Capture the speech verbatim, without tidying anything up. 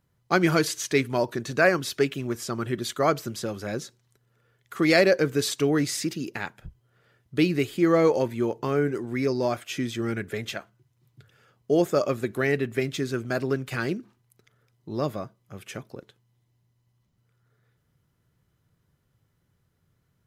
I'm your host, Steve Malk, and today I'm speaking with someone who describes themselves as creator of the Story City app. Be the hero of your own real-life choose-your-own-adventure. Author of The Grand Adventures of Madeleine Kane. Lover of chocolate.